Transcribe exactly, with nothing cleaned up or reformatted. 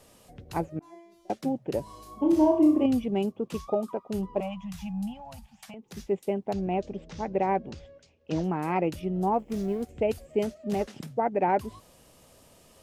às margens da Dutra, um novo empreendimento que conta com um prédio de mil oitocentos e sessenta metros quadrados, em uma área de nove mil e setecentos metros quadrados,